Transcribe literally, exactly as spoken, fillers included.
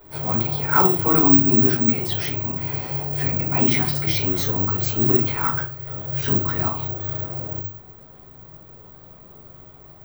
Freundliche Aufforderung, ihm ein bisschen Geld zu schicken. Für ein Gemeinschaftsgeschenk zu Onkels Jubeltag. Schon klar.